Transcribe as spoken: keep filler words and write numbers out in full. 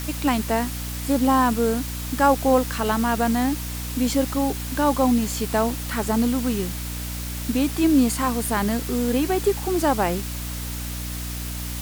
बे क्लाइन्टआ जेब्लाबो गाव कल खालामाबानो बिसोरखौ गाव गावनि सिटआव थाजानो लुबैयो। बे टीमनि साहसआनो ओरैबायदि खम जाबाय।